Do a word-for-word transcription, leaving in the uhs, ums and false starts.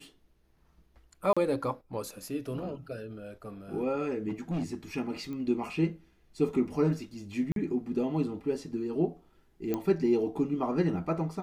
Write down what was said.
Ah ouais, d'accord. Bon, c'est assez étonnant hein, Voilà. quand même. euh, Comme, euh, Ouais, ouais, mais du coup, ils essaient de toucher un maximum de marché. Sauf que le problème, c'est qu'ils se diluent. Au bout d'un moment, ils ont plus assez de héros. Et en fait, les héros connus Marvel, il n'y en a pas tant que ça.